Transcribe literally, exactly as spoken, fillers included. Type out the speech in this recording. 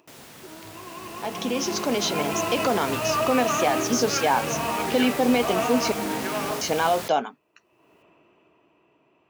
Adquireix els coneixements econòmics, comercials i socials que li permeten funcionar a l'autònom.